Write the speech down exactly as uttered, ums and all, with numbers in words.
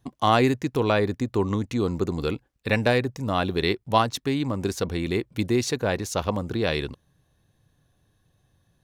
ആയിരത്തി തൊള്ളായിരത്തി തൊണ്ണൂറ്റിയൊമ്പത് മുതൽ രണ്ടായിരത്തിനാല് വരെ വാജ്പേയി മന്ത്രിസഭയിലെ വിദേശകാര്യ സഹമന്ത്രിയായിരുന്നു.